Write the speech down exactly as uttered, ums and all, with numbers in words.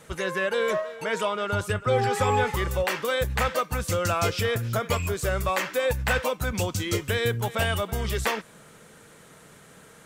Des erreurs, mais on ne le sait plus. Je sens bien qu'il faudrait un peu plus se lâcher, un peu plus inventer, être plus motivé pour faire bouger son